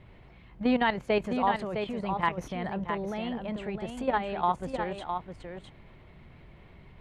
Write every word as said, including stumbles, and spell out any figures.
The United States is also accusing Pakistan of delaying entry to C I A officers